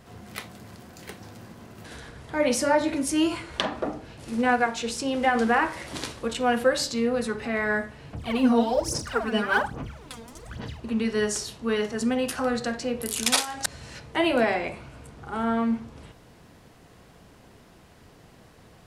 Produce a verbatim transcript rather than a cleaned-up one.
Alrighty, so as you can see, you've now got your seam down the back. What you want to first do is repair any holes, cover them up. You can do this with as many colors duct tape that you want. Anyway, um,